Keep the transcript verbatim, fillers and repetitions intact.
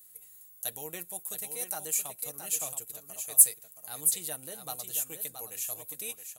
তাই বোর্ডের পক্ষ থেকে তাদের সব ধরনের সহযোগিতা করা হয়েছে, এমনটি জানলেন বাংলাদেশ ক্রিকেট বোর্ডের সভাপতি